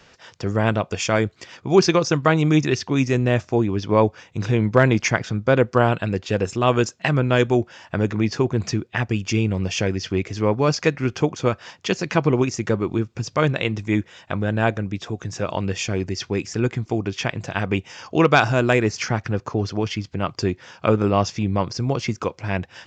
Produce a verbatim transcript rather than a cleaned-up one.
to round up the show. We've also got some brand new music to squeeze in there for you as well, including brand new tracks from Bella Brown and the Jealous Lovers, Emma Noble, and we're going to be talking to Abby Jean on the show this week as well. We were scheduled to talk to her just a couple of weeks ago, but we've postponed that interview and we're now going to be talking to her on the show this week. So looking forward to chatting to Abby all about her latest track and of course what she's been up to over the last few months and what she's got planned